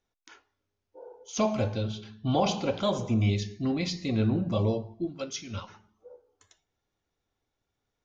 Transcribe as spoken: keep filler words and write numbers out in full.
Sòcrates mostra que els diners només tenen un valor convencional.